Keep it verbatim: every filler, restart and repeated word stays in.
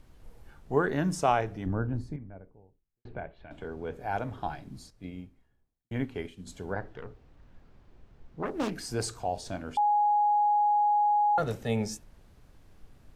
We're inside the Emergency Medical Dispatch Center with Adam Hines, the Communications Director. What makes this call center? One of the things